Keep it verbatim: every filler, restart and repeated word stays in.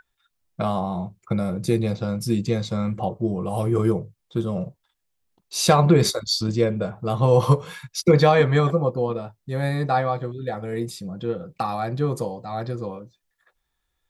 啊，可能健健身，自己健身、跑步，然后游泳这种相对省时间的，然后社交也没有这么多的，因为打羽毛球不是两个人一起嘛，就是打完就走，打完就走，